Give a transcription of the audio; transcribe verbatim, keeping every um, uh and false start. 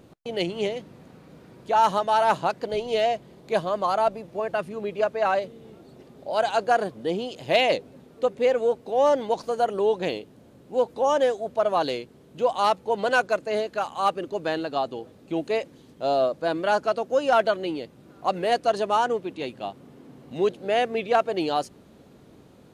नहीं है? क्या हमारा हक नहीं है कि हमारा भी पॉइंट ऑफ व्यू मीडिया पे आए? और अगर नहीं है तो फिर वो कौन मुख्तदर लोग हैं, वो कौन है ऊपर वाले जो आपको मना करते हैं कि आप इनको बैन लगा दो? क्योंकि पैमरा का तो कोई आर्डर नहीं है। अब मैं तर्जमान हूँ पीटीआई का, मुझ मैं मीडिया पे नहीं आ सकता।